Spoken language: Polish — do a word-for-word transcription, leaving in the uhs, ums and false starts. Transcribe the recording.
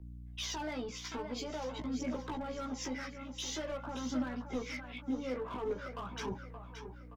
Szaleństwo wyzierało się z jego pałających, szeroko rozwartych, nieruchomych oczu.